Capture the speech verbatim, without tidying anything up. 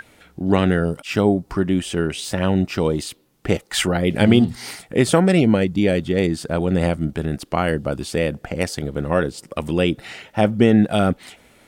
runner, show producer, sound choice picks, right? I mean, mm. so many of my D I Js, uh, when they haven't been inspired by the sad passing of an artist of late, have been uh,